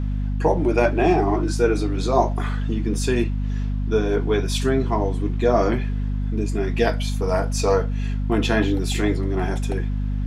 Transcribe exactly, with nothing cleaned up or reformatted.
Problem with that now is that as a result, you can see the where the string holes would go, and there's no gaps for that, so when changing the strings I'm going to have to